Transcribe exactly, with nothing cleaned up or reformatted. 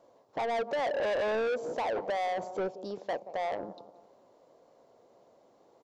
but like that it always cite the safety factor